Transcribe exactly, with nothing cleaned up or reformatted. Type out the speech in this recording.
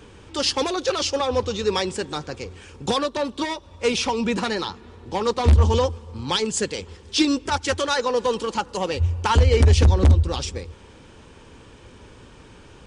তো সমালোচনা শোনার মতো যদি মাইন্ডসেট না থাকে, গণতন্ত্র এই সংবিধানে না, গণতন্ত্র হলো মাইন্ডসেটে, চিন্তা চেতনায় গণতন্ত্র থাকতে হবে, তাহলে এই দেশে গণতন্ত্র আসবে।